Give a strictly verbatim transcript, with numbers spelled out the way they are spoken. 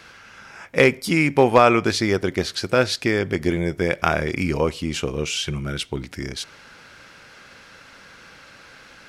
Εκεί υποβάλλονται σε ιατρικές εξετάσεις και εγκρίνεται ή όχι η είσοδος στις Ηνωμένες Πολιτείες.